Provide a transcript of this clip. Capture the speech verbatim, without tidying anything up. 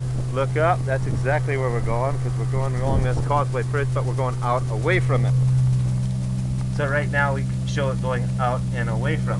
Look up, that's exactly where we're going, because we're going along this Causeway Bridge, but we're going out away from it. So right now we show it going out and away from it.